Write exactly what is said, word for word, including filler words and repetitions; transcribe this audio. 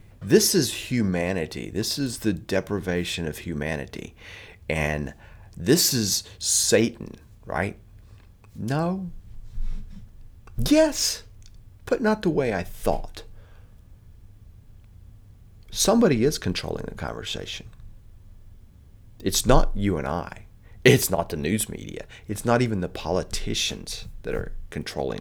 This is humanity. This is the deprivation of humanity. And this is Satan, right? No. Yes, but not the way I thought. Somebody is controlling the conversation. It's not you and I. It's not the news media. It's not even the politicians that are controlling